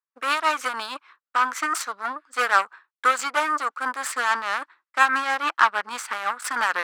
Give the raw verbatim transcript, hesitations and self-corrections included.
बे रायजोनि बांसिन सुबुं जेराव द'जिदाइन जौखोन्दोसोआनो गामियारि आबादनि सायाव सोनारो।